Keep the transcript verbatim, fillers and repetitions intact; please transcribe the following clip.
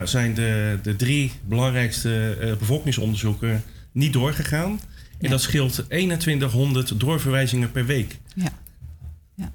zijn de, de drie belangrijkste uh, bevolkingsonderzoeken niet doorgegaan. En ja. dat scheelt eenentwintighonderd doorverwijzingen per week. Ja. Ja.